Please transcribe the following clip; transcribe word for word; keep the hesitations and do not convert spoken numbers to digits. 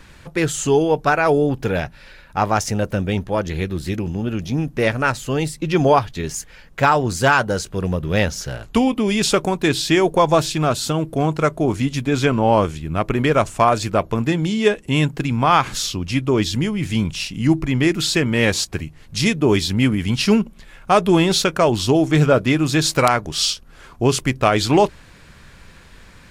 pessoa para outra. A vacina também pode reduzir o número de internações e de mortes causadas por uma doença. Tudo isso aconteceu com a vacinação contra a covid dezenove. Na primeira fase da pandemia, entre março de dois mil e vinte e o primeiro semestre de dois mil e vinte e um, a doença causou verdadeiros estragos. Hospitais lotados